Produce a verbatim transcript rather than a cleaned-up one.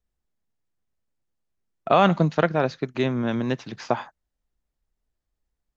اه انا كنت اتفرجت على سكوت جيم من نتفليكس، صح.